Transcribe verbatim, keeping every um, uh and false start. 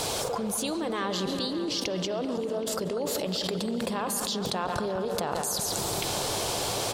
Cun siu menaschi pign sto Gion Rudolf Caduff en Scadin Cast giuntar prioritats.